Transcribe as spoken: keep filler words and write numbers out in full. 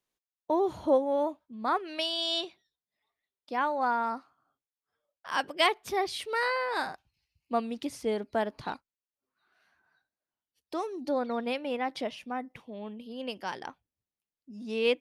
ओहो! मम्मी क्या हुआ? आपका चश्मा मम्मी के सिर पर था। तुम दोनों ने मेरा चश्मा ढूँढ ही निकाला। ये